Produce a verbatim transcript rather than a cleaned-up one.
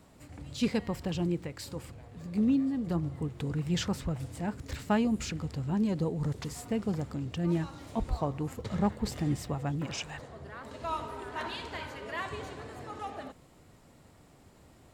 Ciche powtarzanie tekstów. W Gminnym Domu Kultury w Wierzchosławicach trwają przygotowania do uroczystego zakończenia obchodów Roku Stanisława Mierzwy.